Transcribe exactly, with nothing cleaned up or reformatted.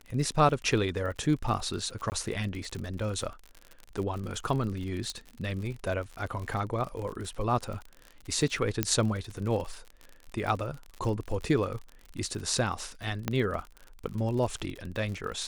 In this part of Chile there are two passes across the Andes to Mendoza. The one most commonly used, namely that of Aconcagua or Uspallata, is situated some way to the north. The other, called the Portillo, is to the south and nearer, but more lofty and dangerous